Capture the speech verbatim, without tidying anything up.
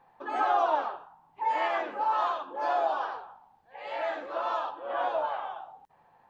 Noah! Hands up, Noah! Hands up, Noah!